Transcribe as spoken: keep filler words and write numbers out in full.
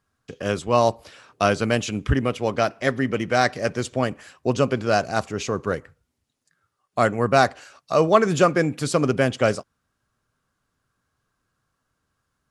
as well. Uh, as I mentioned, pretty much well got everybody back at this point. We'll jump into that after a short break. All right, and we're back. I wanted to jump into some of the bench guys.